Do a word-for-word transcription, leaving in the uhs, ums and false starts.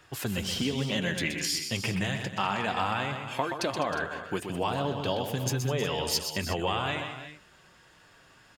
From the healing energies and connect eye to eye, heart to heart with wild dolphins and whales in Hawaii